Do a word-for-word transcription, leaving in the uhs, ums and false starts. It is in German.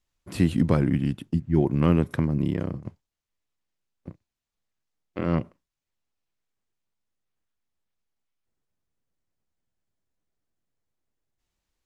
Natürlich überall Idi- Idioten, ne? Das kann man nie. Ja, ja,